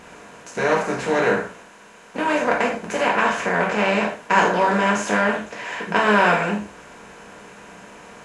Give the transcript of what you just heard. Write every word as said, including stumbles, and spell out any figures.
Stay off the Twitter. No, I, I did it after, okay? At Loremaster. Um...